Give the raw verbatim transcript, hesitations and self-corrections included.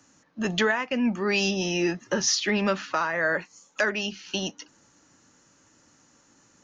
The dragon breathed a stream of fire thirty feet